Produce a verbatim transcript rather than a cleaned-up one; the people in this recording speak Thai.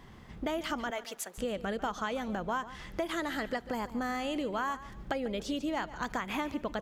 ได้ทำอะไรผิดสังเกตมาหรือเปล่าคะอย่างแบบว่าได้ทานอาหารแปลกๆไหมหรือว่าไปอยู่ในที่ที่แบบอากาศแห้งผิดปก